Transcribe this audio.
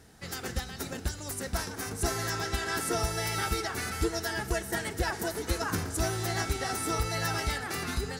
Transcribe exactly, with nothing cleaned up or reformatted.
La verdad, la libertad no se paga. Son de la mañana, son de la vida. Tú nos das la fuerza, energía positiva. Son de la vida, son de la mañana.